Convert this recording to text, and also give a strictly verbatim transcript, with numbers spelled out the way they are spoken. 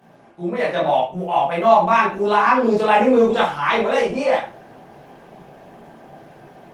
กูไม่อยากจะบอกกูออกไปนอกบ้านกูล้างมือจนลายนิ้วมือกูจะหายหมดเลยไอ้เหี้ย